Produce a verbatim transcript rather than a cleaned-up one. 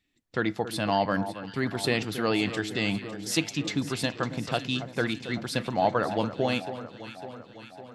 thirty-four percent Auburn, three percentage was really interesting. sixty-two percent from Kentucky, thirty-three percent from Auburn at one point.